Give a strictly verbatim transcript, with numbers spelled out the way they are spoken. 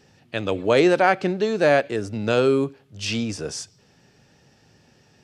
And the way that I can do that is know Jesus.